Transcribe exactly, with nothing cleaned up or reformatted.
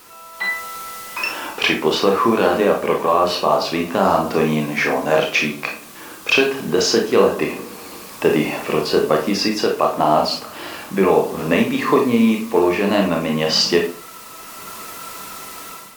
Při poslechu Rádia Proglas vás vítá Antonín Žolnerčík. Před deseti lety, tedy v roce dva tisíce patnáct, bylo v nejvýchodněji položeném městě